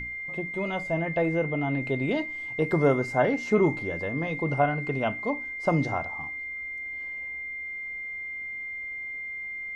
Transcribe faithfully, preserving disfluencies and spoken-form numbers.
कि क्यों ना सैनिटाइजर बनाने के लिए एक व्यवसाय शुरू किया जाए। मैं एक उदाहरण के लिए आपको समझा रहा हूं।